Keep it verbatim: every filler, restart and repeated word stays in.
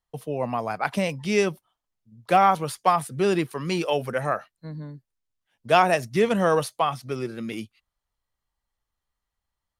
for in my life. I can't give God's responsibility for me over to her. Mm-hmm. God has given her responsibility to me.